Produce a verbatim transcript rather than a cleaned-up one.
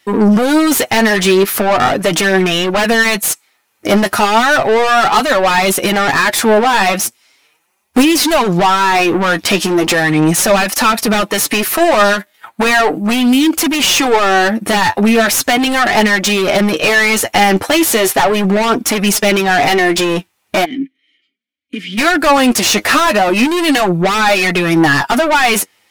lose energy for the journey, whether it's in the car or otherwise in our actual lives, we need to know why we're taking the journey. So I've talked about this before, where we need to be sure that we are spending our energy in the areas and places that we want to be spending our energy in. If you're going to Chicago, you need to know why you're doing that. Otherwise,